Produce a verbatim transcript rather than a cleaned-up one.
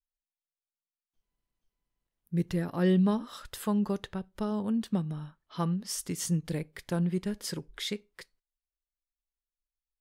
Mit der Allmacht von Gott Papa und Mama haben's diesen Dreck dann wieder zurückgeschickt.